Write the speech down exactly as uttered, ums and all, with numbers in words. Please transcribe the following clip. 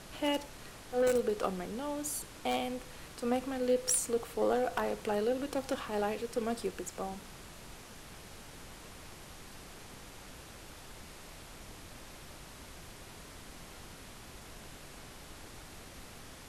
head, a little bit on my nose, and to make my lips look fuller, I apply a little bit of the highlighter to my cupid's bow.